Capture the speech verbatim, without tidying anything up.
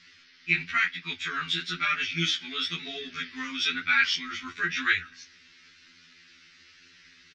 In practical terms, it's about as useful as the mold that grows in a bachelor's refrigerator.